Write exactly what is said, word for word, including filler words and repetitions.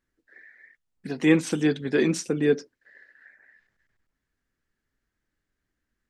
Wieder deinstalliert, wieder installiert.